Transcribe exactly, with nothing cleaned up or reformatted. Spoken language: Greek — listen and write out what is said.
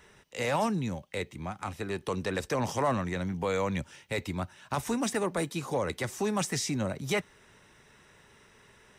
αιώνιο αίτημα, αν θέλετε των τελευταίων χρόνων, για να μην πω αιώνιο αίτημα, αφού είμαστε ευρωπαϊκή χώρα και αφού είμαστε σύνορα, γιατί